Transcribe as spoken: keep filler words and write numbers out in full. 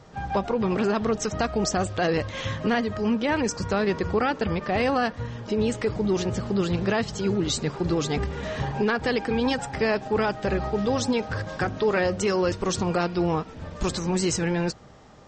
Попробуем разобраться в таком составе. Надя Пунгян, искусствовед и куратор. Микаэла, феминистская художница, художник граффити и уличный художник. Наталья Каменецкая, куратор и художник, которая делала в прошлом году просто в Музее современного искусства